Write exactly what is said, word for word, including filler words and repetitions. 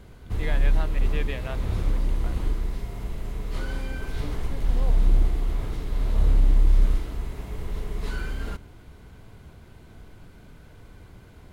你感觉他哪些点让你不喜欢？